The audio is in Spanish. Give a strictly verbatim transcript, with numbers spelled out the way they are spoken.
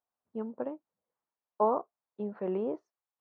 siempre o infeliz